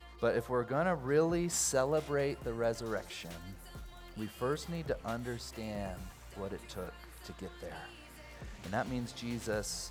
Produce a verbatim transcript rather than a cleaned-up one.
But if we're going to really celebrate the resurrection, we first need to understand what it took to get there. And that means Jesus